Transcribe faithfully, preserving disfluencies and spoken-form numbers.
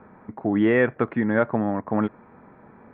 cubierto, que uno iba como, como